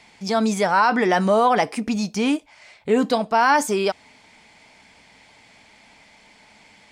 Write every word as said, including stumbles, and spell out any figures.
quotidien misérable, la mort, la cupidité, et le temps passe et...